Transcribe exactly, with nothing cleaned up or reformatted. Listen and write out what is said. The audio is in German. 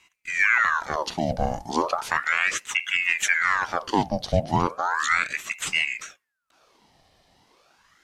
Jeder Antriebe sind im Vergleich zu konventionellen Raketentriebwerken sehr effizient.